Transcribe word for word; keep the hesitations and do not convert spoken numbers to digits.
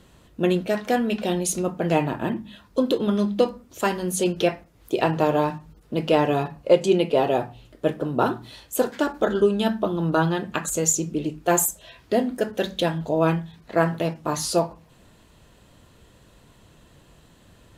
meningkatkan mekanisme pendanaan untuk menutup financing gap di antara negara eh, di negara berkembang, serta perlunya pengembangan aksesibilitas dan keterjangkauan rantai pasok